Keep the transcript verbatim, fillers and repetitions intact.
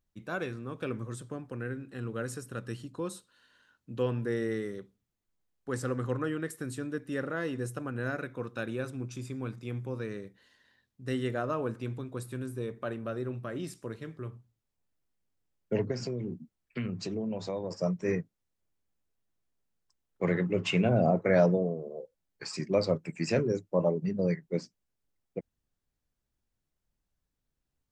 militares, ¿no? Que a lo mejor se puedan poner en, en lugares estratégicos donde pues a lo mejor no hay una extensión de tierra y de esta manera recortarías muchísimo el tiempo de, de llegada o el tiempo en cuestiones de para invadir un país, por ejemplo. Creo que eso mm, sí lo han usado bastante. Por ejemplo, China ha creado pues, islas artificiales para lo mismo de que pues